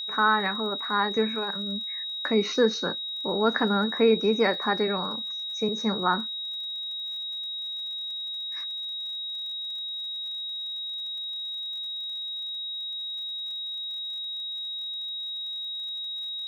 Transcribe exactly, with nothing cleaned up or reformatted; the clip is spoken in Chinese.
他，然后他就说嗯可以试试，我我可能可以理解他这种心情吧。